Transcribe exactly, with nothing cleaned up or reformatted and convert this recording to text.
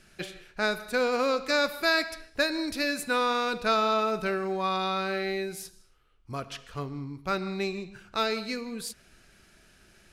hath took effect, then 'tis not otherwise. Much company I use